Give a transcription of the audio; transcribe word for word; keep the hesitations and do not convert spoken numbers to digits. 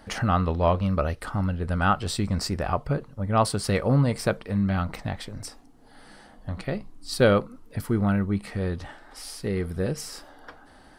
turn on the logging, but I commented them out just so you can see the output. We can also say only accept inbound connections. Okay, so if we wanted, we could save this.